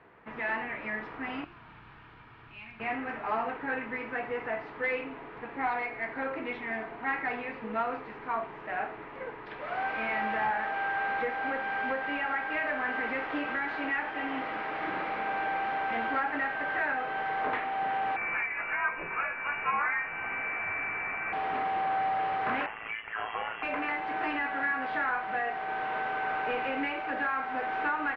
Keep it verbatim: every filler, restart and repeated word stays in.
She's got her ears clean. And again, with all the coated breeds like this, I've sprayed the product, or coat conditioner. The product I use most is called Stuff. And uh, just with, with the, like the other ones, I just keep brushing up and, and fluffing up the coat. Big mess to clean up around the shop, but it, it makes the dogs look so much